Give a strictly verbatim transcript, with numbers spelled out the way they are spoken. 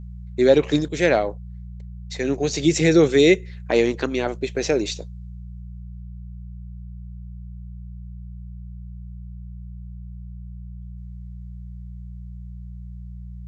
Eu era o clínico geral. Se eu não conseguisse resolver, aí eu encaminhava para o especialista.